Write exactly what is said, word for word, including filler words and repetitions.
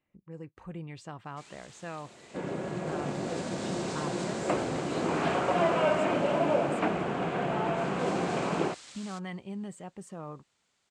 really putting yourself out there. So um, you know, and then in this episode,